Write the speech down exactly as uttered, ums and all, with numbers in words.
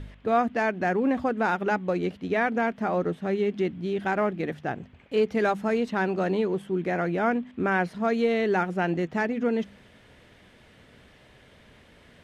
گاه در درون خود و اغلب با یکدیگر در تعارضهای جدی قرار گرفتند. ائتلاف‌های چندگانه اصولگرایان مرزهای لغزنده تری رو نشون